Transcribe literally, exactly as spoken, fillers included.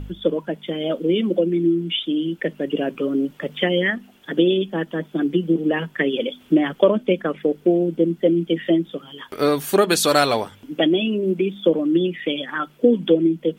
soro kacaya o ye mɔgɔ minnu si kasagira dɔɔni kacaya a bɛ ka taa san bi duuru la ka yɛlɛ mais a kɔrɔ tɛ k'a fɔ ko denmisɛnnin tɛ fɛn sɔrɔ a la. Fura bɛ sɔrɔ a la wa? Bana in bɛ sɔrɔ min fɛ a ko dɔɔni tɛ